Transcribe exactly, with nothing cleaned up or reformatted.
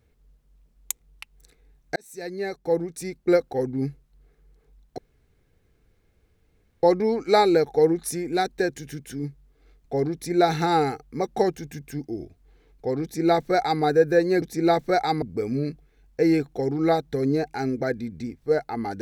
Esia nye kɔɖuti kple kɔɖu. Kɔɖu la le kɔɖuti la te tututu. Kɔɖuti la hã mekɔ tututu o. Kɔɖuti la ƒe amadede nye ŋuti la ƒe gbemu eye kɔɖu la tɔ nye aŋgbaɖiɖi ƒe amadede.